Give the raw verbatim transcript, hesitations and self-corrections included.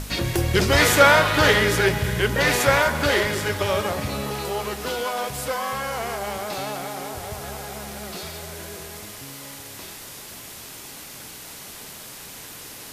It may sound crazy, it may sound crazy, but I wanna go outside.